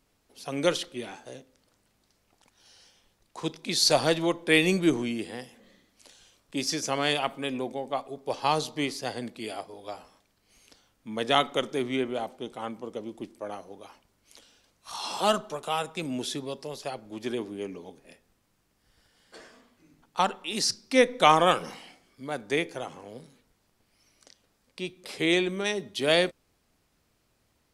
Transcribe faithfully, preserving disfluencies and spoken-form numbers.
संघर्ष किया है, खुद की सहज वो ट्रेनिंग भी हुई है, किसी समय आपने लोगों का उपहास भी सहन किया होगा, मजाक करते हुए भी आपके कान पर कभी कुछ पड़ा होगा। हर प्रकार की मुसीबतों से आप गुजरे हुए लोग हैं और इसके कारण मैं देख रहा हूं कि खेल में जय